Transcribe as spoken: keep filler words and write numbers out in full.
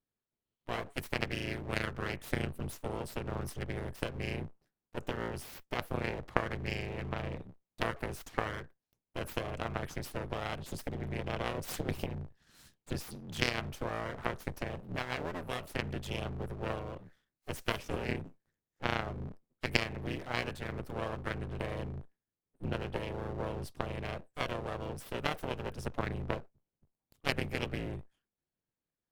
But it's going to be winter break soon from school, so no one's going to be here except me. But there was definitely a part of me in my darkest heart that said, I'm actually so glad it's just going to be me and Edo, so we can just jam to our heart's content. Now, I would have loved him to jam with Will, especially. Um, again, we I had a jam with Will and Brendan today, and another day where Will was playing at Edo levels, so that's a little bit disappointing, but I think it'll be